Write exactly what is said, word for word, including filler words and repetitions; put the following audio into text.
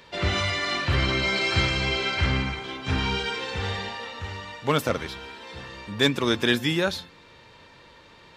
Buenas tardes. Dentro de tres días